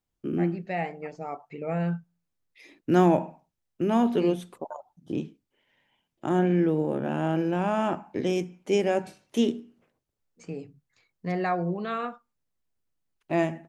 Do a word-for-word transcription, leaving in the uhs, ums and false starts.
Ma di Mm. pegno, sappilo, eh. No, no, te lo Sì. scordi. Allora, la lettera T. Sì. Nella una, eh,